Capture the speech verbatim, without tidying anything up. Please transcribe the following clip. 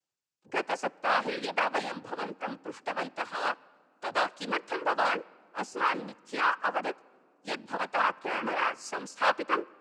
गतसप्ताहे यदा वयं भवन्तं पृष्टवन्तः तदा किमर्थं भवान् अस्मान् मिथ्या अवदत् यद्भवता केमया संस्थापितं